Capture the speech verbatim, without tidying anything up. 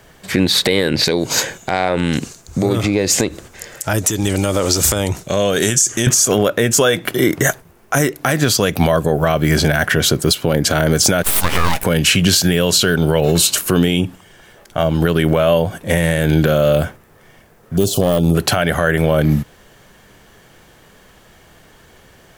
stand. So, um, what would you guys think? I didn't even know that was a thing. Oh, it's it's it's like I I just like Margot Robbie as an actress at this point in time. It's not like when she just nails certain roles for me um, really well, and uh, this one, the Tonya Harding one.